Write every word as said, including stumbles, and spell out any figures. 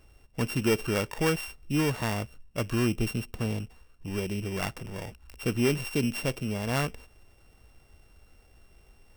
Once you go through our course, you will have a brewery business plan ready to rock and roll. So if you're interested in checking that out,